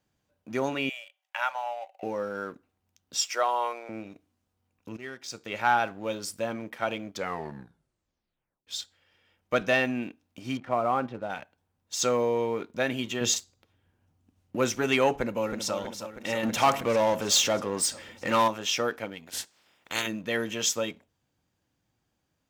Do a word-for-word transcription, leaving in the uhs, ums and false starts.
The only ammo or strong lyrics that they had was them cutting down. S- But then he caught on to that. So then he just was really open about himself and talked about all of his struggles and all of his shortcomings. And they were just like,